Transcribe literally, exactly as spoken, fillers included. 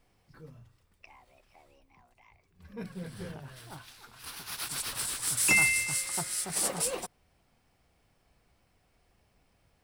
Cabeza binaural.